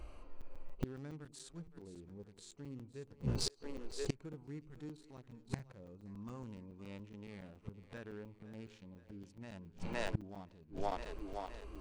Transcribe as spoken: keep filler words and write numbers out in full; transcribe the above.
He remembered swiftly and with extreme vividness. He could have reproduced like an echo the moaning of the engineer for the better information of these men, men who wanted, wanted, wanted.